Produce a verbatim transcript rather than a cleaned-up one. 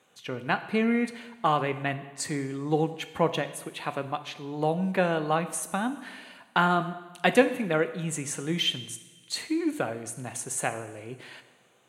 during that period? Are they meant to launch projects which have a much longer lifespan? Um, I don't think there are easy solutions to those necessarily.